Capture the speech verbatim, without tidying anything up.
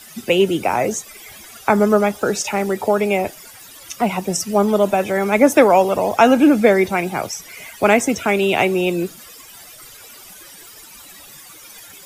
baby, guys. I remember my first time recording it. I had this one little bedroom. I guess they were all little. I lived in a very tiny house. When I say tiny, I mean